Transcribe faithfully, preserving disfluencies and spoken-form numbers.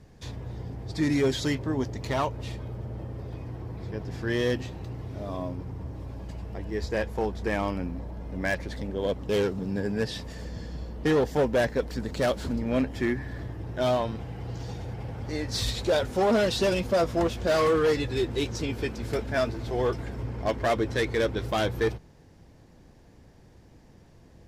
studio sleeper with the couch. It's got the fridge. Um, I guess that folds down and the mattress can go up there, and then this it will fold back up to the couch when you want it to. Um, it's got four hundred seventy-five horsepower, rated at eighteen fifty foot-pounds of torque. I'll probably take it up to five fifty.